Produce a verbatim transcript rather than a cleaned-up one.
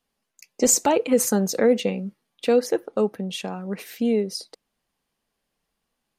Despite his son's urging, Joseph Openshaw refused.